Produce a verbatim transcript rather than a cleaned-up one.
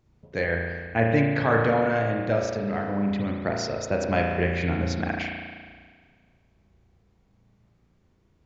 there. I think Cardona and Dustin are going to impress us. That's my prediction on this match.